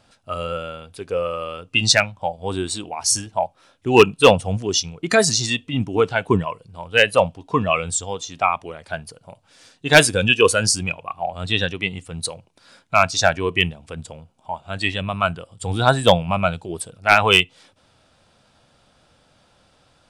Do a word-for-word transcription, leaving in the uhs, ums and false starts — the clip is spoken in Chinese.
呃这个冰箱齁或者是瓦斯齁，如果这种重复的行为，一开始其实并不会太困扰人齁，在这种不困扰人的时候，其实大家不会来看诊齁。一开始可能就只有三十秒吧齁，那接下来就变一分钟，那接下来就会变两分钟齁，那接下来慢慢的，总之它是一种慢慢的过程，大家会